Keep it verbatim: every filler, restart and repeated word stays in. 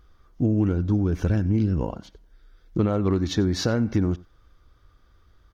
Una, due, tre, mille volte. Don Alvaro diceva: i santi non